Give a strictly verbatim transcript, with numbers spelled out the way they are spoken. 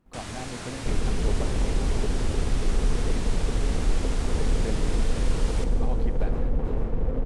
ก่อนหน้านี้ก็ยังทำตัวปกติเอาคลิปแบบ